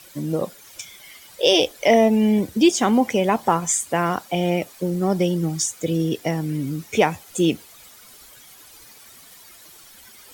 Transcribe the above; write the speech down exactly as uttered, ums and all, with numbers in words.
E ehm, diciamo che la pasta è uno dei nostri ehm, piatti